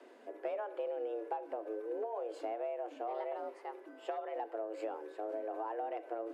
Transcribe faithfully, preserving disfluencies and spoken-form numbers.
pero tiene un impacto muy severo sobre la producción, sobre, la producción, sobre los valores productivos.